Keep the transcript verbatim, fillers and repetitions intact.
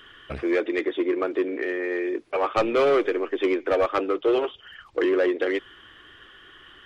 La ciudad tiene que seguir manten- eh, trabajando, tenemos que seguir trabajando todos. Oye, el ayuntamiento